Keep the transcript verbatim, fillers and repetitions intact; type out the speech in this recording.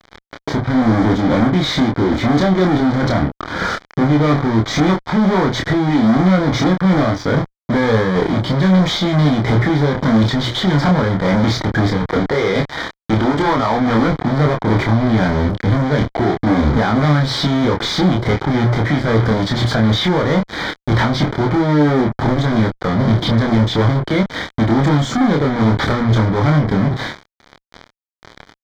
재판이 넘겨진 엠비씨 그 김장겸 전 사장, 여기가 그 징역 팔 개월, 집행유예 이 년의 징역형이 나왔어요. 네, 이 김장겸 씨는 이 대표이사였던 이천십칠 년 삼월에, 그러니까 엠비씨 대표이사였던 때에 이 노조원 아홉 명을 본사 밖으로 격리하는 혐의가 있고, 음. 양강한 씨 역시 이 대표, 대표이사였던 이천십사 년 시월에 이 당시 보도 본부장이었던 이 김장겸 씨와 함께 이 노조원 이십팔 명을 부당 정보하는 등